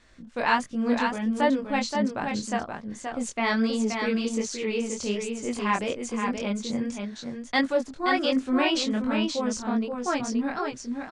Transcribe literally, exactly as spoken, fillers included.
for asking Winterbourne sudden questions about himself, his family, his previous history, his tastes, his habits, his intentions, and for supplying information upon corresponding points in her own.